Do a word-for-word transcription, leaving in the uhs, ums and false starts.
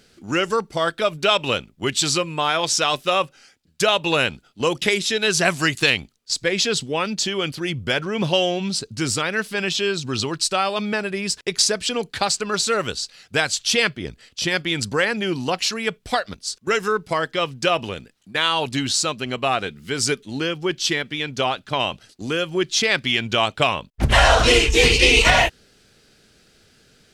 River Park of Dublin, which is a mile south of Dublin. Location is everything. Spacious one, two, and three bedroom homes, designer finishes, resort-style amenities, exceptional customer service. That's Champion. Champion's brand new luxury apartments. River Park of Dublin. Now do something about it. Visit live with champion dot com. live with champion dot com. L E D E N